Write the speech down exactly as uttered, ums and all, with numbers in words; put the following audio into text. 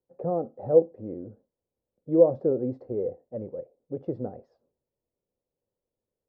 can't help you, you are still at least here anyway, which is nice.